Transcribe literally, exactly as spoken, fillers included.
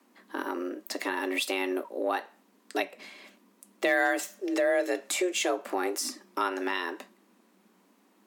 um, to kind of understand what, like, there are there are the two choke points on the map,